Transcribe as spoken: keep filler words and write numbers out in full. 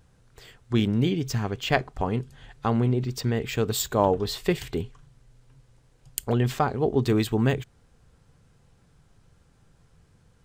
We needed to have a checkpoint, and we needed to make sure the score was fifty. Well, in fact, what we'll do is we'll make